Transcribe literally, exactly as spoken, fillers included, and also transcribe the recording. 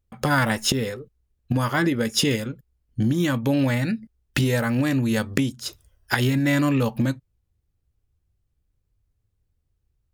apar acel mwaka alip acel mia abongwen pyera angwen wi abic aye neno lok me